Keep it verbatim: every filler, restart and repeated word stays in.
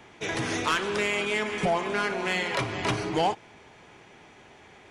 അന്നേയും പൊന്നണ്ണേ